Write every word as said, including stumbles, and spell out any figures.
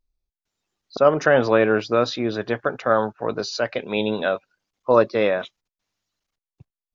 Some translators thus use a different term for the second meaning of politeia.